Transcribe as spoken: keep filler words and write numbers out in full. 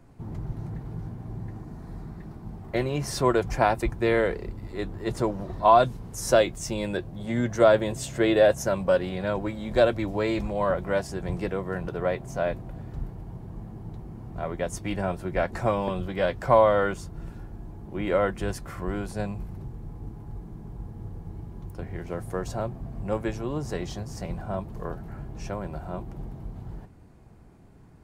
any sort of traffic there, it, it's a odd sight seeing that you driving straight at somebody. You know, we, you got to be way more aggressive and get over into the right side. Uh, we got speed humps, we got cones, we got cars. We are just cruising. So here's our first hump. No visualization saying hump or showing the hump.